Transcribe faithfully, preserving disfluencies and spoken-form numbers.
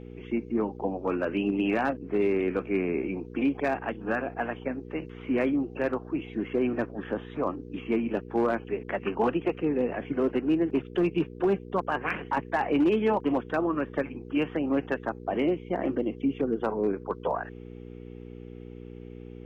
sitio como con la dignidad de lo que implica ayudar a la gente, si hay un claro juicio, si hay una acusación y si hay las pruebas categóricas que así lo determinen, estoy dispuesto a pagar. Hasta en ello demostramos nuestra limpieza y nuestra transparencia en beneficio del desarrollo de Puerto Varas.